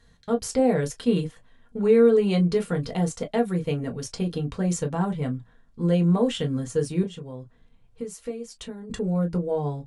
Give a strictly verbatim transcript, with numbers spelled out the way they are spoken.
Upstairs, Keith, wearily indifferent as to everything that was taking place about him, lay motionless as usual, his face turned toward the wall,